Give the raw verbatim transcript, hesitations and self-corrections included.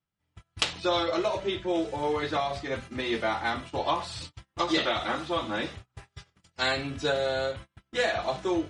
So, a lot of people are always asking me about amps, or us, us yeah. about amps, aren't they? And, uh, yeah, I thought